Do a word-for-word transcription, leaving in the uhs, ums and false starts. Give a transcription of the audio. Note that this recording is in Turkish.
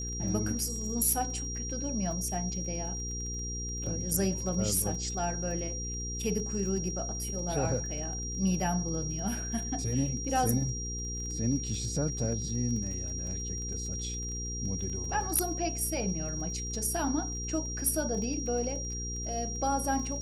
Bakımsız uzun saç çok kötü durmuyor mu sence de ya? Böyle zayıflamış Berbat. saçlar böyle kedi kuyruğu gibi atıyorlar arkaya. Midem bulanıyor. Senin Biraz senin senin kişisel tercihin ne yani erkekte saç modeli olarak? Ben uzun pek sevmiyorum açıkçası ama çok kısa da değil böyle e, bazen çok